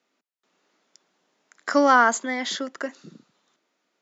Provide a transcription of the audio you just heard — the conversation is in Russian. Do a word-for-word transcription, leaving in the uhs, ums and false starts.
классная шутка